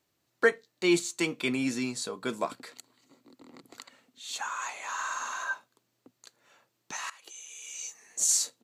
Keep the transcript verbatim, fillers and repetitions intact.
Pretty stinking easy, so good luck. Shia Baggins.